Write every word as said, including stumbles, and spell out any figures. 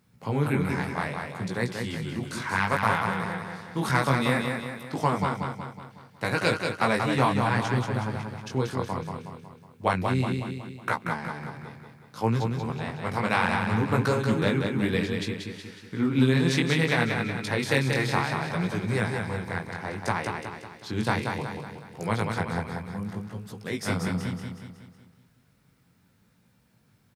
เพราะเมื่อคุณหายไปคุณจะได้ทีมลูกค้าก็ตามลูกค้าตอนนี้ทุกคนฟังแต่ถ้าเกิดอะไรที่ยอมได้ช่วยเขาได้ช่วยเขาตอนวันที่กลับมาเขานึกถึงคนแรกมันธรรมดามนุษย์มันก็อยู่ใน relationship relationship ไม่ใช่การใช้เส้นใช้สายแต่มันถึงนี่แหละมันการใช้ใจซื้อใจคนผมว่าสำคัญมากผมผมผมสุขและอีกสิ่งที่